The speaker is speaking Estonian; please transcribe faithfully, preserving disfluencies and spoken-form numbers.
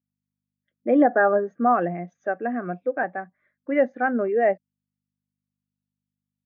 Neljapäevasest Maalehest saab lähemalt lugeda, kuidas Rannu jões